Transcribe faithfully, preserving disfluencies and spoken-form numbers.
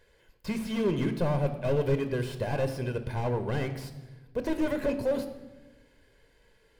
T C U and Utah have elevated their status into the power ranks, but they've never come close.